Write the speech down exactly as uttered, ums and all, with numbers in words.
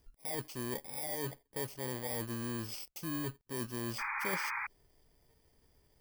Actually, I personally wanted to use two bridges just